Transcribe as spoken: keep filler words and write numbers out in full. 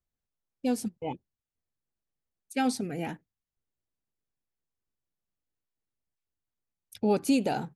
叫什么呀？叫什么呀？我记得，